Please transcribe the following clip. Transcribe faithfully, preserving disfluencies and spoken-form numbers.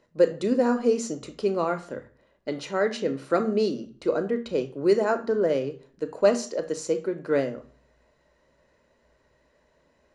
But do thou hasten to King Arthur, and charge him from me to undertake without delay the quest of the Sacred Grail."